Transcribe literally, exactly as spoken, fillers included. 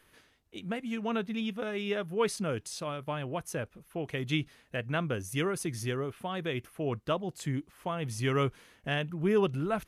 maybe you want to leave a, a voice note uh, via WhatsApp for K G. That number zero six zero five eight four two two five zero, and we would love